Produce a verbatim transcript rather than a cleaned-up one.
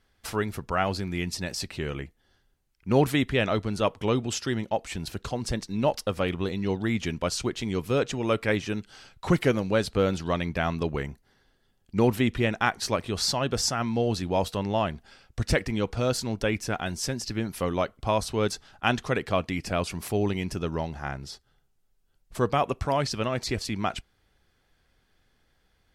offering for browsing the internet securely. NordVPN opens up global streaming options for content not available in your region by switching your virtual location quicker than Wes Burns running down the wing. NordVPN acts like your cyber Sam Morsey whilst online, protecting your personal data and sensitive info like passwords and credit card details from falling into the wrong hands. For about the price of an I T F C match